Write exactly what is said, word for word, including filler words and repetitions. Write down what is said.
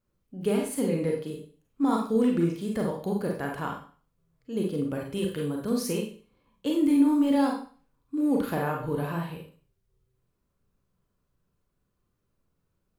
Gas cylinder کے معقول بل کی توقع کرتا تھا، لیکن بڑھتی قیمتوں سے ان دنوں میرا موڈ خراب ہو رہا ہے۔